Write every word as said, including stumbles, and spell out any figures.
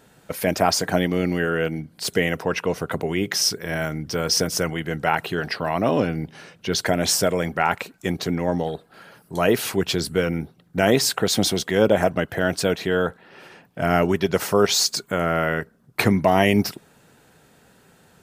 a fantastic honeymoon. We were in Spain and Portugal for a couple of weeks. And uh, since then, we've been back here in Toronto and just kind of settling back into normal life, which has been nice. Christmas was good. I had my parents out here. Uh, we did the first uh, combined